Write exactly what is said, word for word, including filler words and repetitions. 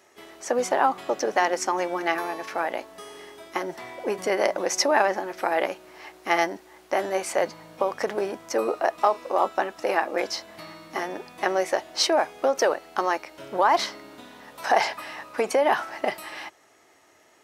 So we said, oh, we'll do that. It's only one hour on a Friday. And we did it. It was two hours on a Friday. And then they said, well, could we do uh, open up the outreach? And Emily said, sure, we'll do it. I'm like, what? But we did open it.